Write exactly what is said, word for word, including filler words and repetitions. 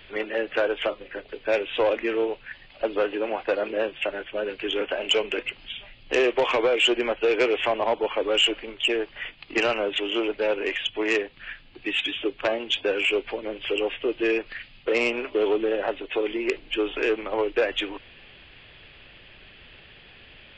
این سر سر سوالی رو از وزیر محترم صنعت معدن تجارت انجام دادیم. با خبر شدیم، از طریق رسانه ها با خبر شدیم که ایران از حضور در اکسپوی بیست بیست و پنج در ژاپن انصراف داده و این به قول حضرت علی جزء موارد عجیب بود.